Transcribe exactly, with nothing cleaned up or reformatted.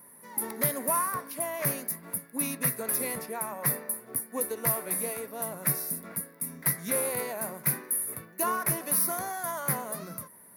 Then why can't we be content, y'all, with the love He gave us? Yeah, God gave His Son